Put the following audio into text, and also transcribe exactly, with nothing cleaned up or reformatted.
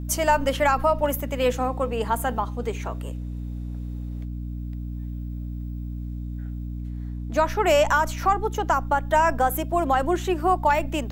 ছিলাম দেশের আবহাওয়া পরিস্থিতি নিয়ে সহকর্মী হাসান মাহমুদের সঙ্গে। যশোরে আজ সর্বোচ্চ তাপমাত্রা, গাজীপুর, ময়মনসিংহ কয়েকদিন